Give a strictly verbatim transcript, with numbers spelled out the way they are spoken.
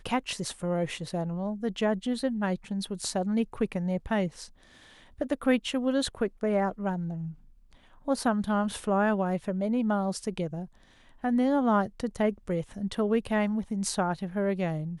catch this ferocious animal, the judges and matrons would suddenly quicken their pace, but the creature would as quickly outrun them, or sometimes fly away for many miles together, and then alight to take breath until we came within sight of her again.